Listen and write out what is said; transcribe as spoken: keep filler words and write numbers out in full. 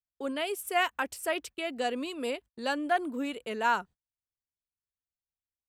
उन्नैस सए अठसठि के गर्मीमे लन्दन घुरि अयलाह।